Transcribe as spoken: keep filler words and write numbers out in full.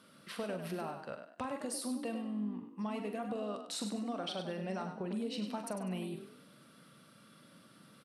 fără vlagă. Pare că suntem mai degrabă sub un nor așa de melancolie și în fața unei